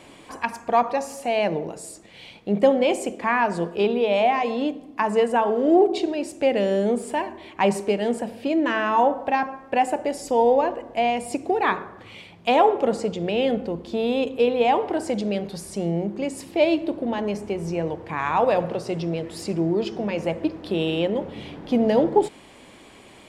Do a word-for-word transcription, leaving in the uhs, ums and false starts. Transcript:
as próprias células. Então, nesse caso, ele é aí, às vezes, a última esperança, a esperança final para essa pessoa é, se curar. É um procedimento que ele é um procedimento simples, feito com uma anestesia local, é um procedimento cirúrgico, mas é pequeno, que não costuma